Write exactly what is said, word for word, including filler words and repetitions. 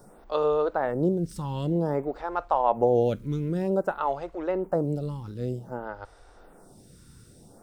เออแต่นี่มันซ้อมไงกูแค่มาต่อโบทมึงแม่งก็จะเอาให้กูเล่นเต็มตลอดเลยฮะ